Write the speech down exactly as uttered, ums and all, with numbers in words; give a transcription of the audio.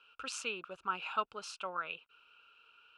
proceed with my hopeless story.